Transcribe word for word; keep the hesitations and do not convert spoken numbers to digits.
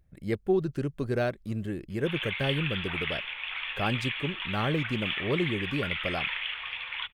எப்போது திருப்புகிறார் இன்று இரவு கட்டாயம் வந்து விடுவார் காஞ்சிக்கும் நாளை தினம் ஓலை எழுதி அனுப்பலாம்.